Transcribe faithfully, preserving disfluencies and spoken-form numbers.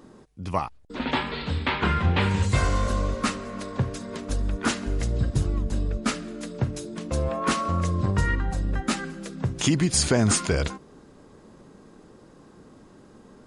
два. Kibic Fenster.